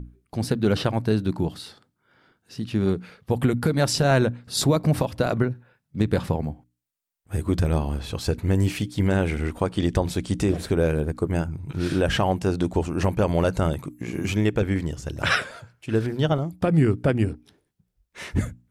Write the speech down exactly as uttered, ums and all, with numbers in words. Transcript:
concept de la charentaise de course, si tu veux, pour que le commercial soit confortable, mais performant. Bah écoute, alors, sur cette magnifique image, je crois qu'il est temps de se quitter, parce que la, la, la, la charentaise de course, j'en perds mon latin, je, je ne l'ai pas vu venir, celle-là. Tu l'as vu venir, Alain ? Pas mieux, pas mieux.